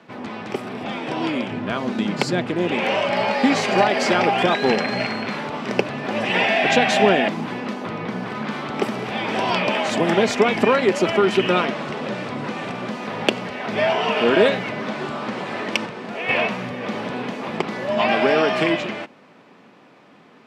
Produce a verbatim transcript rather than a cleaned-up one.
Now in the second inning, he strikes out a couple. A check swing. Swing and miss, strike three. It's the first of nine. Third in. On the rare occasion